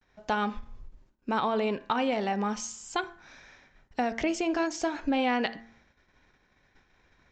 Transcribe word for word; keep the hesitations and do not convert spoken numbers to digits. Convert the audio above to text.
Mä olin ajelemassa Chrisin kanssa meidän